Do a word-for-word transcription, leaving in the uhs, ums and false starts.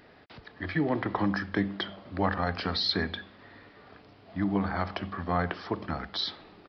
If you want to contradict what I just said, you will have to provide footnotes.